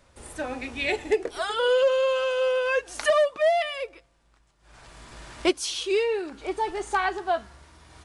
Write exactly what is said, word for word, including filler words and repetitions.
Stomach again. Oh, it's so big! It's huge! It's like the size of a